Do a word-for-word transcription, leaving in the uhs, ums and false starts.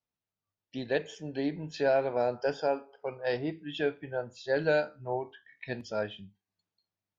Die letzten Lebensjahre waren deshalb von erheblicher finanzieller Not gekennzeichnet.